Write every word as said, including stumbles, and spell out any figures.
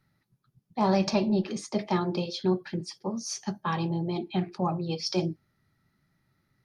Ballet technique is the foundational principles of body movement and form used in